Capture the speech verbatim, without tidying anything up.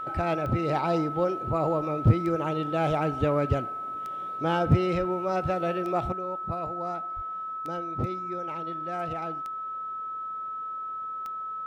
كان فيه عيب فهو منفي عن الله عز وجل، ما فيه مماثلة للمخلوق فهو منفي عن الله عز وجل.